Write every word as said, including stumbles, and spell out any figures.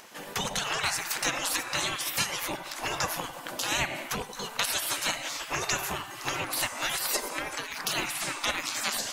Pour tenir les expliquer nos secteurs à ce niveau, nous devons créer beaucoup de sociétés. Nous devons nous lancer massivement dans les classes de la